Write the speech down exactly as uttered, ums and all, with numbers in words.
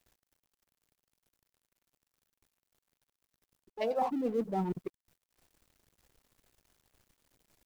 هيبقى حلو جدا.